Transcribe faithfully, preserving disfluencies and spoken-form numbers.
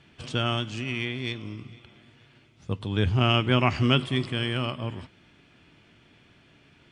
محتاجين فاقضها برحمتك يا أرحم